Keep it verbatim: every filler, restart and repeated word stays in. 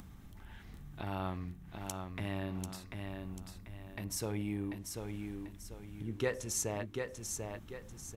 Um, um, and and and so you and so you and so you you get to set get to set get to set